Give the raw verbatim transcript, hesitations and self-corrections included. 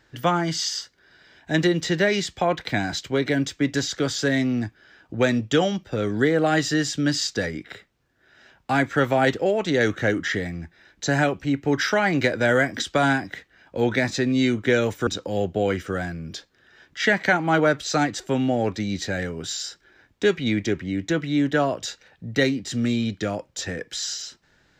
advice. And in today's podcast, we're going to be discussing when Dumper realizes mistake. I provide audio coaching to help people try and get their ex back or get a new girlfriend or boyfriend. Check out my website for more details. w w w dot date me dot tips.